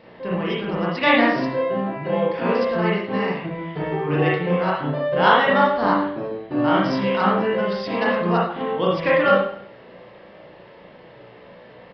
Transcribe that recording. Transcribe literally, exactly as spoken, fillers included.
でもいいこと間違いなし。もう買うしかないですね。これで君はラーメンマスター。安心安全な不思議な箱はお近くの